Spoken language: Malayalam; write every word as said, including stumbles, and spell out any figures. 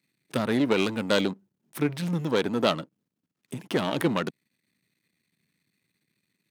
തറയിൽ വെള്ളം കണ്ടാലും ഫ്രിഡ്ജിൽ നിന്ന് വരുന്നതാണ്. എനിക്ക് ആകെ മടുത്തു.